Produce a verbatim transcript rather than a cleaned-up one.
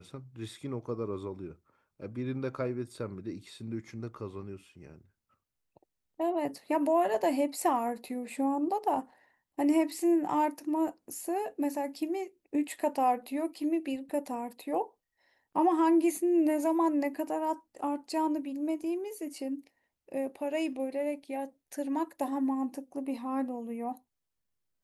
riskin o kadar azalıyor. Ya birinde kaybetsen bile ikisinde üçünde kazanıyorsun yani. Evet ya, bu arada hepsi artıyor şu anda da, hani hepsinin artması mesela kimi üç kat artıyor, kimi bir kat artıyor, ama hangisinin ne zaman ne kadar at- artacağını bilmediğimiz için e, parayı bölerek yatırmak daha mantıklı bir hal oluyor.